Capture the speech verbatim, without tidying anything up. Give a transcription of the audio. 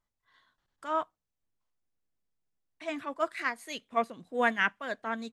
ก็เพลงเขาก็คลาสสิกพอสมควรนะเปิดตอนนี้